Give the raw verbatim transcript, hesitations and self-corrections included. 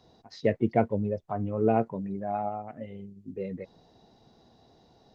asiática, comida española, comida eh, de, de